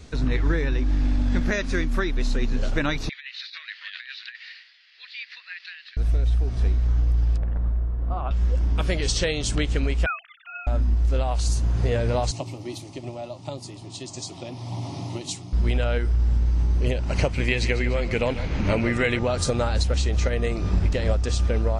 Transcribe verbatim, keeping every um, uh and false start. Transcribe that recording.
Isn't it really? Compared to in previous seasons, yeah. It's been eighty minutes to solid work, isn't it? What do you put that down to? The first forty? Oh, I think it's changed week in, week out. Um, the last, you know, the last couple of weeks we've given away a lot of penalties, which is discipline, which we know, you know, a couple of years ago we weren't good on, and we really worked on that, especially in training, getting our discipline right.